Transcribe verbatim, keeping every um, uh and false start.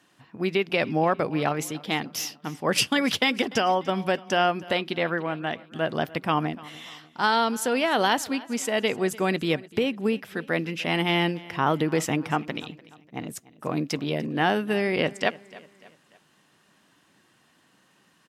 We did get more, but we obviously can't, unfortunately, we can't get to all of them. But um, thank you to everyone that, that left a comment. Um, so yeah, last week we said it was going to be a big week for Brendan Shanahan, Kyle Dubas and company. And it's going to be another, it's, yep,